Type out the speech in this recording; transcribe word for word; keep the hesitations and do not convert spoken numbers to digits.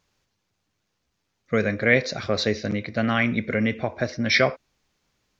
Roedd e'n grêt achos aethon ni gyda nain i brynu popeth yn y siop.